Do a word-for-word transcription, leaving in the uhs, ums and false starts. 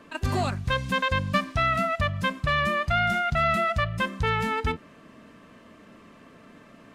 Хардкор.